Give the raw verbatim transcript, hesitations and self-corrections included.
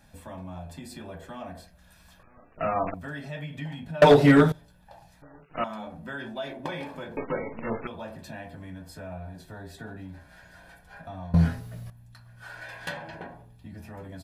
from uh, T C Electronics. Um, very heavy duty pedal here. Uh, very lightweight, but built like a tank. I mean, it's uh, it's very sturdy. Um, you can throw it against